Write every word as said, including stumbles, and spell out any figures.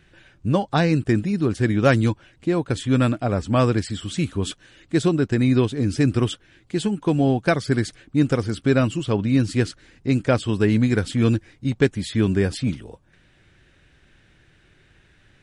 no ha entendido el serio daño que ocasionan a las madres y sus hijos, que son detenidos en centros que son como cárceles mientras esperan sus audiencias en casos de inmigración y petición de asilo.